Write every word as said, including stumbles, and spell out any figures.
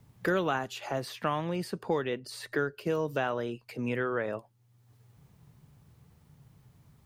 Gerlach has strongly supported Schuylkill Valley Commuter Rail.